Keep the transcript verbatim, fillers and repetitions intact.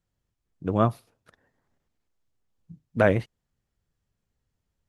đúng không? Đấy.